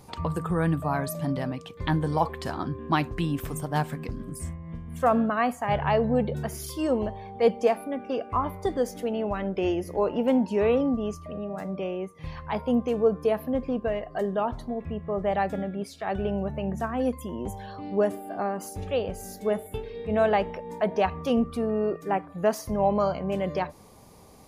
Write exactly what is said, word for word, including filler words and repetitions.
of the coronavirus pandemic and the lockdown might be for South Africans. From my side, I would assume that definitely after this twenty-one days, or even during these twenty-one days, I think there will definitely be a lot more people that are going to be struggling with anxieties, with uh, stress, with, you know, like adapting to like this normal and then adapt.